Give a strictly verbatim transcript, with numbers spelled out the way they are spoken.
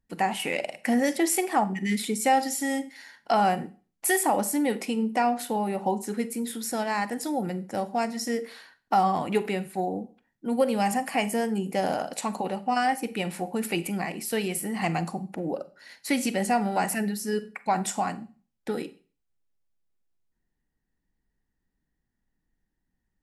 读大学，可是就幸好我们的学校就是，呃，至少我是没有听到说有猴子会进宿舍啦。但是我们的话就是，呃，有蝙蝠。如果你晚上开着你的窗口的话，那些蝙蝠会飞进来，所以也是还蛮恐怖的。所以基本上我们晚上就是关窗。对。